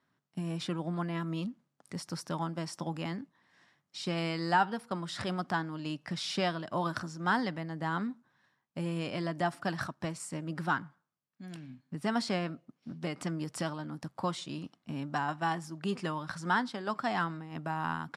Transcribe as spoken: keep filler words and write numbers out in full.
של הורמוני המין, טסטוסטרון ואסטרוגן, שלאו דווקא מושכים אותנו להיקשר לאורך הזמן לבן אדם, אלא דווקא לחפש מגוון. Mm. וזה מה שבעצם יוצר לנו את הקושי באהבה הזוגית לאורך זמן, שלא קיים